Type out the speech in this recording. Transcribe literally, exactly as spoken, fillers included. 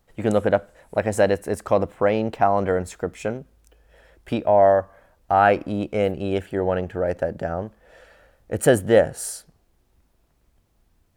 You can look it up. Like I said, it's, it's called the Praying Calendar Inscription, P R I E N E, if you're wanting to write that down. It says this: